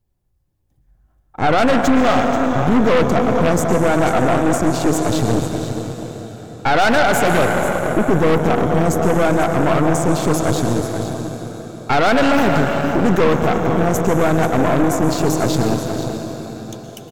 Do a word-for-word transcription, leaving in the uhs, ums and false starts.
A ranar Juma'a biyu ga wata akwai hasken rana a ranar Celsius ashirin. A ranar Asabar uku ga wata akwai hasken rana a ma'aunin Celsius ashirin. A ranar Lahadi huɗu ga wata akwai hasken rana a ma'aunin Celsius ashirin.